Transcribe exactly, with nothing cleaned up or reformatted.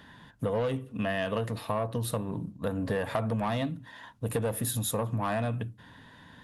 لغاية ما درجة الحرارة توصل عند حد معين. ده كده في سنسورات معينة